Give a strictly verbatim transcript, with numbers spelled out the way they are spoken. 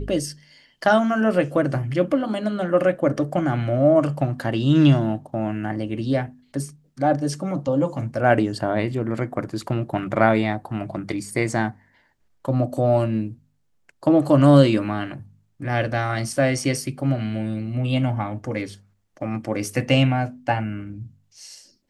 Pues cada uno lo recuerda. Yo por lo menos no lo recuerdo con amor, con cariño, con alegría. Pues la verdad es como todo lo contrario, ¿sabes? Yo lo recuerdo es como con rabia, como con tristeza, como con, como con odio, mano. La verdad, esta vez sí estoy como muy, muy enojado por eso, como por este tema tan,